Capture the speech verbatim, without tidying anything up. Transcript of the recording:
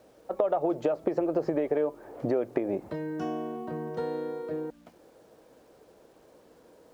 ਤੁਹਾਡਾ ਹੋ ਜਸਪ੍ਰੀਤ ਸਿੰਘ, ਤੁਸੀਂ ਦੇਖ ਰਹੇ ਹੋ ਜੋਤ ਟੀਵੀ।